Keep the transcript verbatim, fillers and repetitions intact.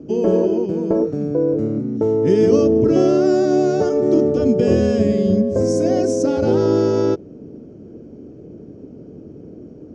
e o pranto também cessará.